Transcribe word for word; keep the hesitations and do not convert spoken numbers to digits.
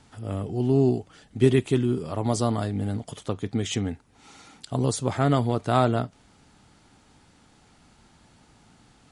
улуу берекелүү Рамазан айы менен куттуктап кетмекчимин. Алла субханаху ва таала